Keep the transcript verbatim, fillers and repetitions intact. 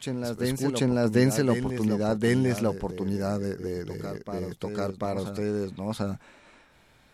Escúchenlas, dense, escúchenlas, dense la oportunidad, denles la oportunidad de, de, de, de, tocar, para de tocar para ustedes, ¿no? O sea,